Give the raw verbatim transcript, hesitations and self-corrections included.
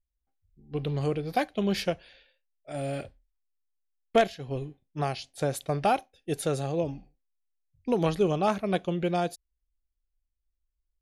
будемо говорити так, тому що е, перший гол наш – це стандарт, і це загалом, ну, можливо, награна комбінація.